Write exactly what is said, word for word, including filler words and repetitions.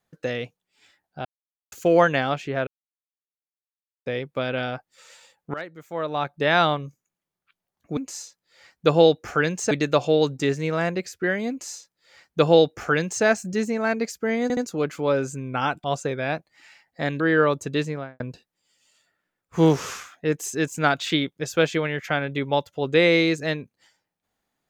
birthday. Uh, four now. She had a birthday, but uh, right before lockdown, the whole princess, we did the whole Disneyland experience, the whole princess Disneyland experience, which was not, I'll say that, and three-year-old to Disneyland. Whew, it's it's not cheap, especially when you're trying to do multiple days. And